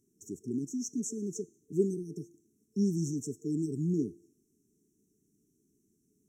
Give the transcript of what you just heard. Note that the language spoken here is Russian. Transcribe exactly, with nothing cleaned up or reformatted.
в климатическом Солнце, в Эмиратах, и везите в Каймер, но